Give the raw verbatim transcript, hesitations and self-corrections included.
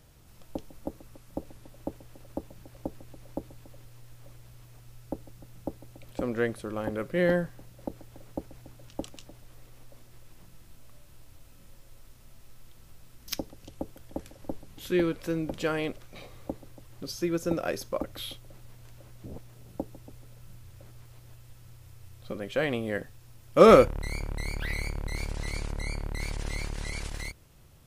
Some drinks are lined up here. See what's in the giant. Let's see what's in the icebox. Something shiny here. Ugh!